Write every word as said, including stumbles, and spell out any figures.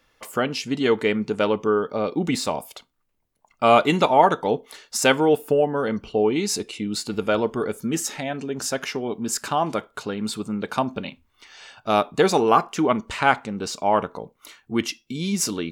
French video game developer uh, Ubisoft. Uh, in the article, several former employees accused the developer of mishandling sexual misconduct claims within the company. Uh, there's a lot to unpack in this article, which easily